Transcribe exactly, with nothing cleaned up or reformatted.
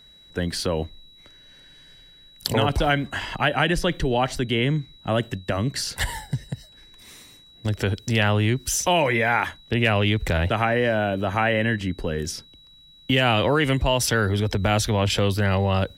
think so. Oh. Not I'm I, I just like to watch the game. I like the dunks. Like the, the alley-oops. Oh yeah. Big alley-oop guy. The high uh, the high energy plays. Yeah, or even Paul Sir, who's got the basketball shows now, uh,